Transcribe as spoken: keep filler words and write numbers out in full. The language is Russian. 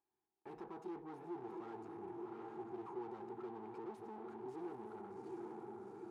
Это потребует сдвинуть парадигму перехода от экономики роста к зеленой экономике.